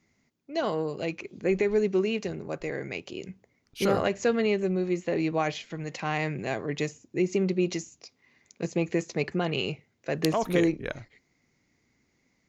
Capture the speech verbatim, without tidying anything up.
No, like like they really believed in what they were making. You know, Sure. like so many of the movies that you watched from the time that were just they seem to be just let's make this to make money. But this Okay, really yeah.